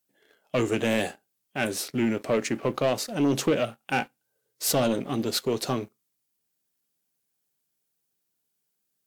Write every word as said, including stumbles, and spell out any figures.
over there as Lunar Poetry Podcast, and on Twitter at silent underscore tongue.